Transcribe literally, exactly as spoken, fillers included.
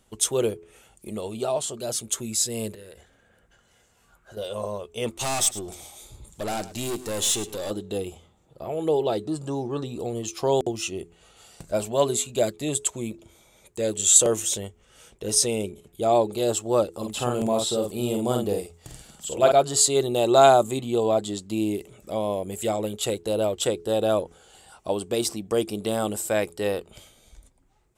Twitter. You know, he also got some tweets saying that that uh, impossible, but I did that shit the other day. I don't know, like, this dude really on his troll shit. As well as he got this tweet that just surfacing that's saying, y'all, guess what? I'm turning myself in Monday. So like I just said in that live video I just did, um, if y'all ain't checked that out, check that out. I was basically breaking down the fact that